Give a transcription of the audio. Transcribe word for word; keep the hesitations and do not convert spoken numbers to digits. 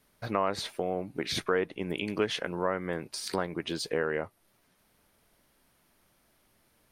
Latinized form which spread in the English and Romance languages area.